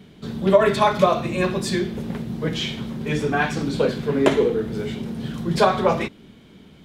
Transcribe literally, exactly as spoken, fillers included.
We've already talked about the amplitude, which is the maximum displacement from the equilibrium position. We've talked about the